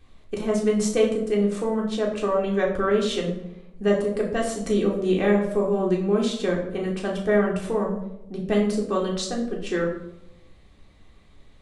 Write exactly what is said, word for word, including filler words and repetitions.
It has been stated in a former chapter on evaporation that the capacity of the air for holding moisture in a transparent form depends upon its temperature.